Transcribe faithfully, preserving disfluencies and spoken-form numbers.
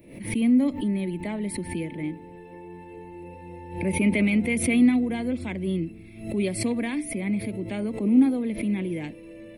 siendo inevitable su cierre. Recientemente se ha inaugurado el jardín, cuyas obras se han ejecutado con una doble finalidad: